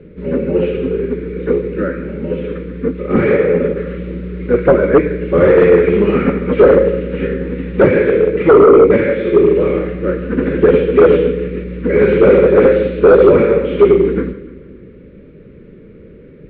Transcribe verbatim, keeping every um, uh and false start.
That's fine, eh? Fine is mine. That's right. That's total absolute lie. Right. Just, just, that's, that's, that's why I'm stupid.